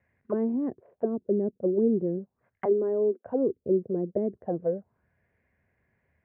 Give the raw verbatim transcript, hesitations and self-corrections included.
My hat's stoppin' at the winder, and my old coat is my bed cover.